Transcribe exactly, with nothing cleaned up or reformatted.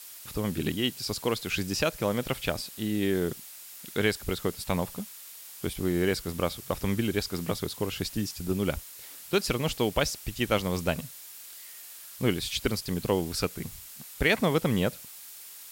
автомобиле едете со скоростью шестьдесят километров в час, и резко происходит остановка, то есть вы резко сбрасываете, автомобиль резко сбрасывает скорость шестьдесят до нуля, то это все равно, что упасть с пятиэтажного здания. Ну или с четырнадцатиметровой высоты. Приятного в этом нет.